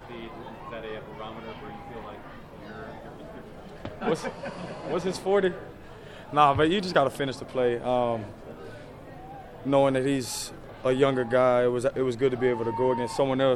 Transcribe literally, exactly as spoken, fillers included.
That barometer where you feel like you're, you're what's, what's his forty? Nah, but you just got to finish the play. Um, knowing that he's a younger guy, it was it was good to be able to go against someone else